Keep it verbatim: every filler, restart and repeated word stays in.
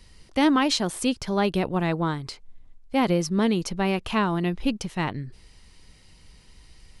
Them I shall seek till I get what I want. That is, money to buy a cow and a pig to fatten.